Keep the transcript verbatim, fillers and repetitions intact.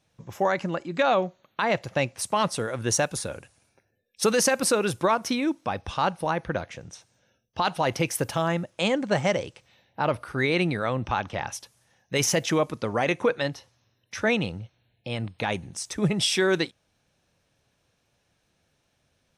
But before I can let you go, I have to thank the sponsor of this episode. So this episode is brought to you by Podfly Productions. Podfly takes the time and the headache out of creating your own podcast. They set you up with the right equipment, training, and guidance to ensure that